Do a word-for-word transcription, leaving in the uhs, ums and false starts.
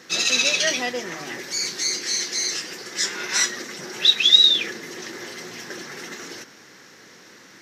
So get your head in there.